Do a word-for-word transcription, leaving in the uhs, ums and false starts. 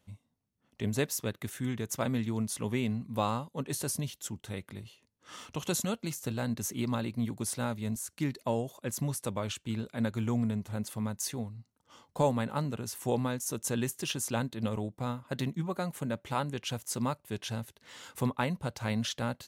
Dem Selbstwertgefühl der zwei Millionen Slowenen war und ist das nicht zuträglich. Doch das nördlichste Land des ehemaligen Jugoslawiens gilt auch als Musterbeispiel einer gelungenen Transformation. Kaum ein anderes vormals sozialistisches Land in Europa hat den Übergang von der Planwirtschaft zur Marktwirtschaft, vom Einparteienstaat